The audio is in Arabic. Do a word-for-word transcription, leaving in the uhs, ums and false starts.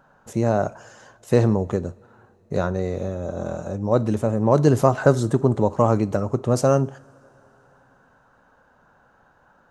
فيها فهم وكده. يعني آه، المواد اللي فيها المواد اللي فيها الحفظ دي كنت بكرهها جدا. انا كنت مثلا